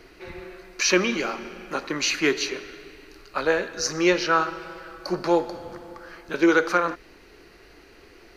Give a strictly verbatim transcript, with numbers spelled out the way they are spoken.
przemija na tym świecie, ale zmierza ku Bogu. Dlatego ta kwarantanna